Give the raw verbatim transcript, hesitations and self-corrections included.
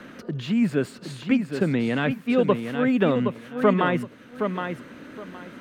Jesus speak to me, and I feel the freedom from my from my from my